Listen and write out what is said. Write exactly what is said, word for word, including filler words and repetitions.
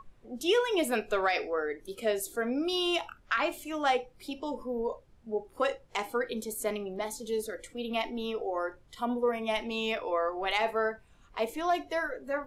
dealing isn't the right word, because for me, I feel like people who will put effort into sending me messages or tweeting at me or Tumblring at me or whatever, I feel like they're they're